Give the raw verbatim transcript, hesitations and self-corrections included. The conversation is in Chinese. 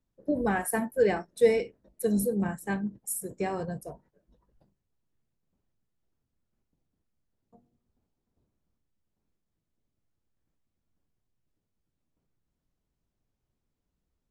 不马上治疗，就会真的是马上死掉的那种。